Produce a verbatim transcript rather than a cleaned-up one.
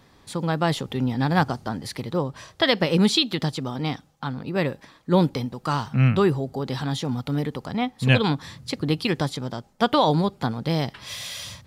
損害賠償というにはならなかったんですけれど、ただやっぱり エムシー っていう立場はね、あのいわゆる論点とか、うん、どういう方向で話をまとめるとかね、そういうこともチェックできる立場だったとは思ったので、